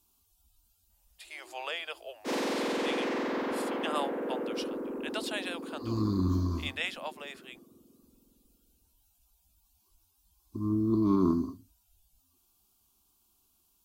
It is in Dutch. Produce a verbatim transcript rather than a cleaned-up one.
Het ging er volledig om dingen finaal anders gaan doen. En dat zijn ze ook gaan doen in deze aflevering.